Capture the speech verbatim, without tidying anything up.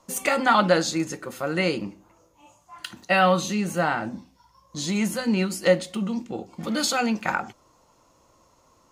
Esse canal da Giza que eu falei é o Giza, Giza News, é de tudo um pouco. Vou deixar linkado.